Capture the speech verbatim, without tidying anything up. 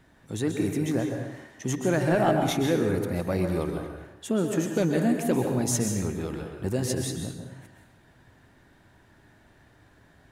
Özellikle eğitimciler çocuklara her an bir şeyler öğretmeye bayılıyorlar. Sonra da çocuklar neden kitap okumayı sevmiyor diyorlar. Neden sevsinler?